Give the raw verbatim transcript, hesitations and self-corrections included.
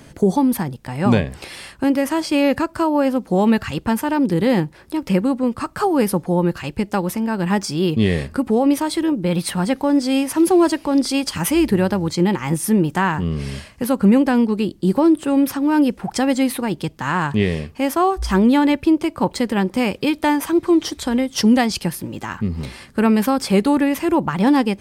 보험사니까요. 네. 그런데 사실 카카오에서 보험을 가입한 사람들은 그냥 대부분 카카오에서 보험을 가입했다고 생각을 하지 예. 그 보험이 사실은 메리츠화재 건지 삼성화재 건지 자세히 들여다보지는 않습니다. 음. 그래서 금융당국이 이건 좀 상황이 복잡해질 수가 있겠다 예. 해서 작년에 핀테크 업체들한테 일단 상품 추천을 중단시켰습니다. 음흠. 그러면서 제도를 새로 마련하겠다.